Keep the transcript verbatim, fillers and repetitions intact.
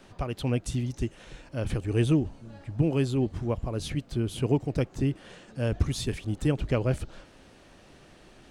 parler de son activité, euh, faire du réseau, du bon réseau, pouvoir par la suite euh, se recontacter, euh, plus si affinité, en tout cas bref.